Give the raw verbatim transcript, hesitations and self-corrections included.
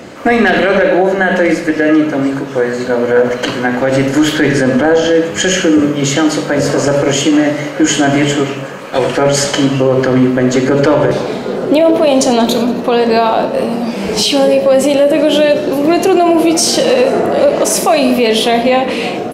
No i nagroda główna to jest wydanie tomiku poezji laureatki w nakładzie dwustu egzemplarzy. W przyszłym miesiącu Państwa zaprosimy już na wieczór autorski, bo tomik będzie gotowy. Nie mam pojęcia, na czym polega y, siła tej poezji, dlatego że w ogóle trudno mówić y, o swoich wierszach. Ja